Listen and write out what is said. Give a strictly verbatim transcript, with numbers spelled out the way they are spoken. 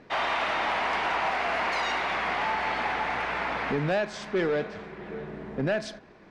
In that spirit, in that spirit,